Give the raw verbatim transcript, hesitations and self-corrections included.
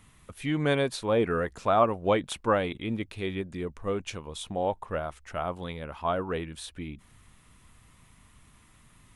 A few minutes later, a cloud of white spray indicated the approach of a small craft traveling at a high rate of speed.